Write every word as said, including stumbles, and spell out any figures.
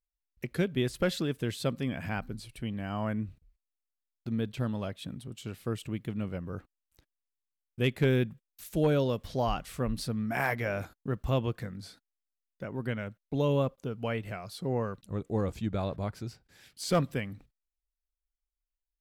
It could be, especially if there's something that happens between now and the midterm elections, which is the first week of November. They could foil a plot from some MAGA Republicans that we're going to blow up the White House or, or or a few ballot boxes. Something.